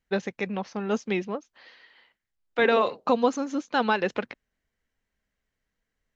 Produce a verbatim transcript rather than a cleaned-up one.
Yo sé que no son los mismos, pero ¿cómo son sus tamales? Porque